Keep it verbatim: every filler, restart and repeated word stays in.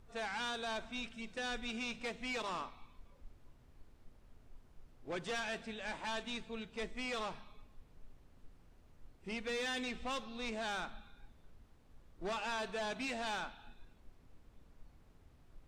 تعالى في كتابه كثيرا، وجاءت الأحاديث الكثيرة في بيان فضلها وآدابها